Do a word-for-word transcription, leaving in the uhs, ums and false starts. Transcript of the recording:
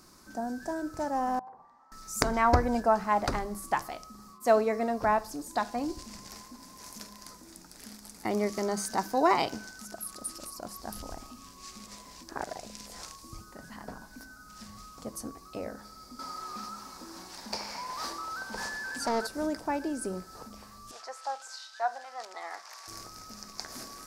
Dun, dun, da, da. So now we're gonna go ahead and stuff it. So you're gonna grab some stuffing and you're gonna stuff away. Stuff, stuff, stuff, stuff, stuff away. All right, take this head off. Get some air. So it's really quite easy. You just start shoving it in there.